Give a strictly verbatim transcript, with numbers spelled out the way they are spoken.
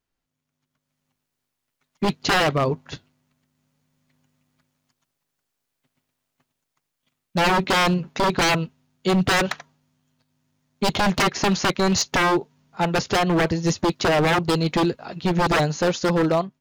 picture about. Now you can click on enter. It will take some seconds to understand what is this picture about, then it will give you the answer, so hold on.